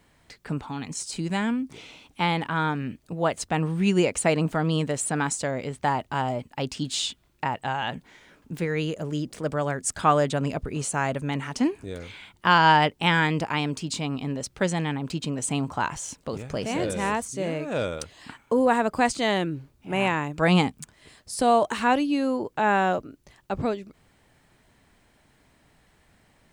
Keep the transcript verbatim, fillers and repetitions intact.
components to them. And um, what's been really exciting for me this semester is that uh, I teach at a very elite liberal arts college on the Upper East Side of Manhattan. Yeah. Uh, and I am teaching in this prison, and I'm teaching the same class, both yeah. places. Fantastic. Yeah. Oh, I have a question. Yeah. May I? Bring it. So how do you uh, approach